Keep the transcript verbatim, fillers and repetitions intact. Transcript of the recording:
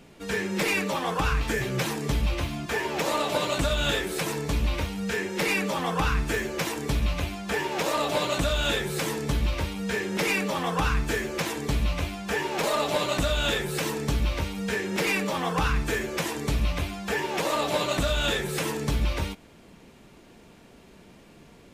He's gonna rock. All of all the times. He's gonna rock. All of all the times. He's gonna rock. All of all the times. He's gonna rock. All of all the times.